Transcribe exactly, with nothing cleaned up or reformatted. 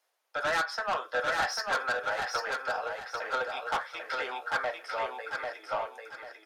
Byddai absenoldeb yr esgyrnyddau clywedol yn golygu colli cliw cymerigol neu ddifrifol.